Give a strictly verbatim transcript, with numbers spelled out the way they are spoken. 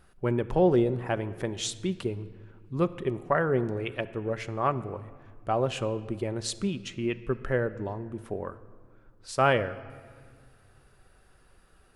When Napoleon, having finished speaking, looked inquiringly at the Russian envoy, Balashov began a speech he had prepared long before. "Sire,